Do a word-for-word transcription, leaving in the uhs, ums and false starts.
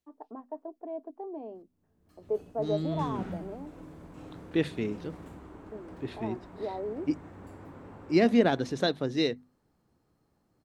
marcação preta também. Eu teve que fazer hum. a virada, né? Perfeito. Sim. Perfeito. É. E aí? E, e a virada, você sabe fazer?